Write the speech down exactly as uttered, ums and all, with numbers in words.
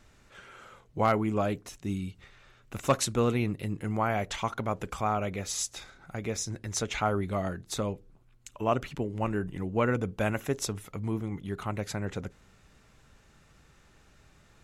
why we liked the the flexibility and, and, and why I talk about the cloud, I guess, I guess in, in such high regard. So a lot of people wondered, you know, what are the benefits of, of moving your contact center to the